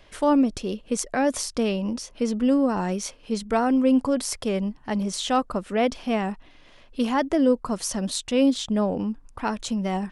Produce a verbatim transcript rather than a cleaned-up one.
deformity, his earth stains, his blue eyes, his brown wrinkled skin, and his shock of red hair, he had the look of some strange gnome crouching there.